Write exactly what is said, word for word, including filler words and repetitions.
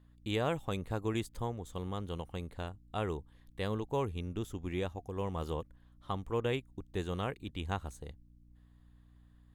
ইয়াৰ সংখ্যাগৰিষ্ঠ মুছলমান জনসংখ্যা আৰু তেওঁলোকৰ হিন্দু চুবুৰীয়াসকলৰ মাজত সাম্প্ৰদায়িক উত্তেজনাৰ ইতিহাস আছে।